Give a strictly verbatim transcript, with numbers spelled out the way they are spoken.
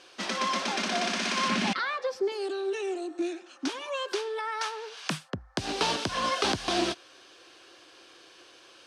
I just need a little bit more of your love.